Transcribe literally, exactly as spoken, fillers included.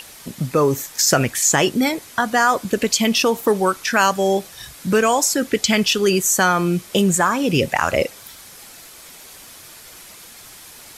both some excitement about the potential for work travel, but also potentially some anxiety about it.